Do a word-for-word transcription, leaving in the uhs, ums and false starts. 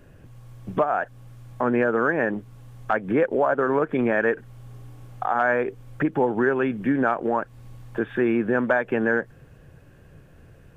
But on the other end, I get why they're looking at it. I people really do not want to see them back in there.